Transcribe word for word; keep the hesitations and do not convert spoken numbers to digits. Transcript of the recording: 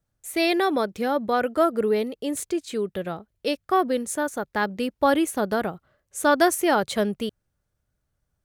ସେନ ମଧ୍ୟ ବର୍ଗଗ୍ରୁଏନ ଇନଷ୍ଟିଚ୍ୟୁଟର ଏକବିଂଶ ଶତାବ୍ଦୀ ପରିଷଦର ସଦସ୍ୟ ଅଛନ୍ତି ।